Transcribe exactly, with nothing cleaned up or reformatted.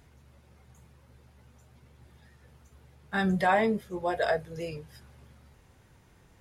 I'm dying for what I believe.